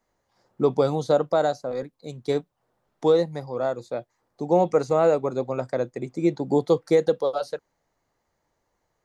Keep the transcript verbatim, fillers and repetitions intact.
lo pueden usar para saber en qué puedes mejorar. O sea, tú como persona, de acuerdo con las características y tus gustos, ¿qué te puede hacer